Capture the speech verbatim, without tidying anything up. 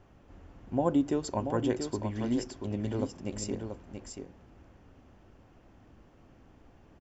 More details on More projects details will be released in the middle of next year.